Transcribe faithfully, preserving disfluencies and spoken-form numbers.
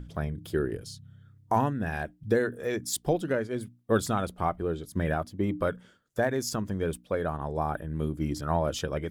plain curious. On that, there it's Poltergeist is, or it's not as popular as it's made out to be, but that is something that is played on a lot in movies and all that shit. Like,